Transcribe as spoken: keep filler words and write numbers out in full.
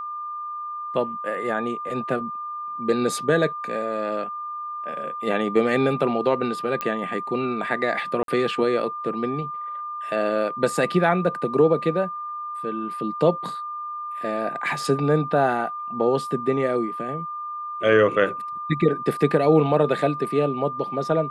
طب آه، يعني انت بالنسبة لك آه، آه، يعني بما ان انت الموضوع بالنسبة لك يعني هيكون حاجة احترافية شوية اكتر مني، آه، بس اكيد عندك تجربة كده في ال- في الطبخ، آه، حسيت ان انت بوظت الدنيا قوي، فاهم؟ ايوه يعني فاهم. تفتكر تفتكر اول مرة دخلت فيها المطبخ مثلا